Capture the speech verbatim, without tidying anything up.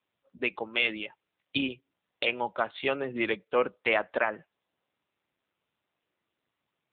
de comedia y, en ocasiones, director teatral.